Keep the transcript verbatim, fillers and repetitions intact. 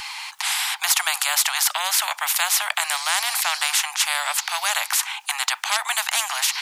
Mister Mengistu is also a professor and the Lannan Foundation Chair of Poetics in the Department of English